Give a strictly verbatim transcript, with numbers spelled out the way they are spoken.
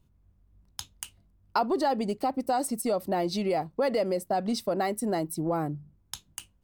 Abuja be di capital city of Nigeria wey dem establish for nineteen ninety-one.